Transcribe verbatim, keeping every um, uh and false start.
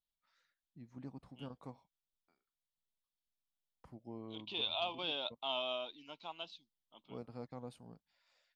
Il voulait retrouver un corps pour... euh, Ok, bah, ah mourir, ouais, quoi. euh, une incarnation, un peu. Ouais, une réincarnation, ouais.